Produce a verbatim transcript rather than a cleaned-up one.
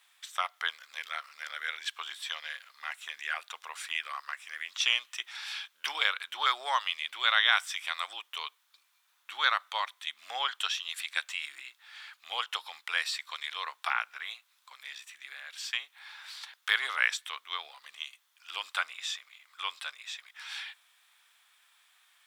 Verstappen nella, nell'avere a disposizione macchine di alto profilo, a macchine vincenti, due, due uomini, due ragazzi che hanno avuto due rapporti molto significativi, molto complessi con i loro padri, con esiti diversi, per il resto due uomini lontanissimi, lontanissimi.